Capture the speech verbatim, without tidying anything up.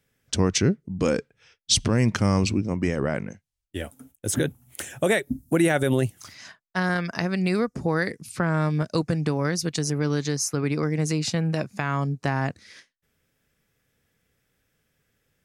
torture, but spring comes, we're going to be at Radnor. Yeah, that's good. Okay, what do you have, Emily? Um, I have a new report from Open Doors, which is a religious liberty organization that found that